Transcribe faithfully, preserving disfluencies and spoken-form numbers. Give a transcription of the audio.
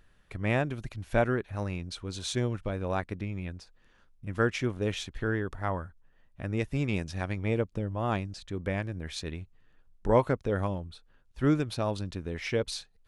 Command of the Confederate Hellenes was assumed by the Lacedaemonians in virtue of their superior power, and the Athenians, having made up their minds to abandon their city, broke up their homes, threw themselves into their ships,